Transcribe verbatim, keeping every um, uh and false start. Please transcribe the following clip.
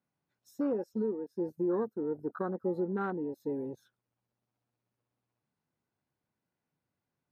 C S Lewis is the author of the Chronicles of Narnia series.